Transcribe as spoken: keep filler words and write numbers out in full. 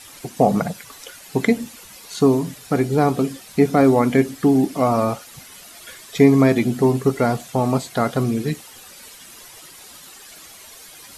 format. Okay, so for example, if I wanted to uh, change my ringtone to Transformers Starter Music,